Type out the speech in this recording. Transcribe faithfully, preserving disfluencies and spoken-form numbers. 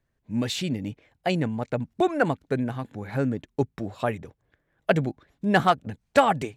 ꯃꯁꯤꯅꯅꯤ ꯑꯩꯅ ꯃꯇꯝ ꯄꯨꯝꯅꯃꯛꯇ ꯅꯍꯥꯛꯄꯨ ꯍꯦꯜꯃꯦꯠ ꯎꯞꯄꯨ ꯍꯥꯏꯔꯤꯗꯣ, ꯑꯗꯨꯕꯨ ꯅꯍꯥꯛꯅ ꯇꯥꯗꯦ꯫